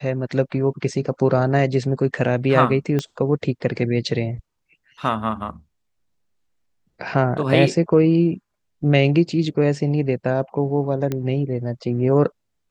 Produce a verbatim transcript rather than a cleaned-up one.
है, मतलब कि वो किसी का पुराना है जिसमें कोई खराबी आ गई हाँ थी, उसको वो ठीक करके बेच रहे हैं। हाँ हाँ हाँ। हाँ, तो भाई ऐसे कोई महंगी चीज को ऐसे नहीं देता, आपको वो वाला नहीं लेना चाहिए। और